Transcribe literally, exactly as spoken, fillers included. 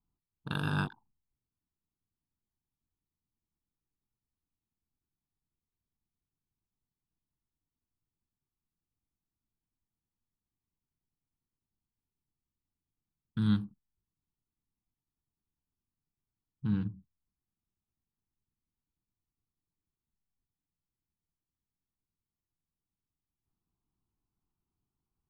آه، مم. مم.